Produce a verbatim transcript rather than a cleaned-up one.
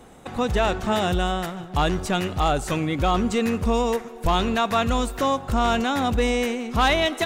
खोजा खाला अंचंग आसोंग निगाम जिनको फांग ना बनोस तो खाना बे हाय